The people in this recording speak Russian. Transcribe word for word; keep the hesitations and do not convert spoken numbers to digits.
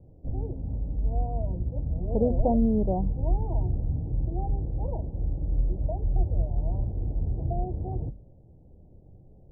Крыса мира.